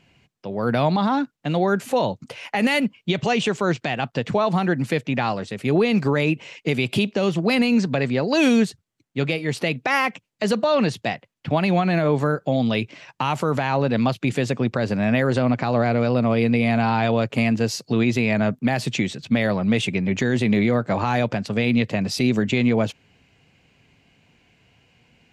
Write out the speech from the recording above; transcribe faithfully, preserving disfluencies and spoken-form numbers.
the word Omaha, and the word full. And then you place your first bet up to one thousand two hundred fifty dollars. If you win, great. If you keep those winnings, but if you lose, you'll get your stake back as a bonus bet. twenty-one and over only. Offer valid and must be physically present in Arizona, Colorado, Illinois, Indiana, Iowa, Kansas, Louisiana, Massachusetts, Maryland, Michigan, New Jersey, New York, Ohio, Pennsylvania, Tennessee, Virginia, West